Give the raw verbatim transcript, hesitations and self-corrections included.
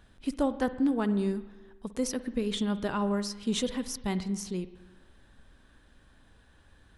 He thought that no one knew of this occupation of the hours he should have spent in sleep.